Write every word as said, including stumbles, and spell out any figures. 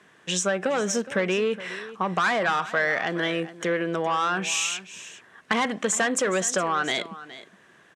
Just like, oh, this is pretty. I'll buy it off her. And then I threw it in the wash. I had the sensor was still on it.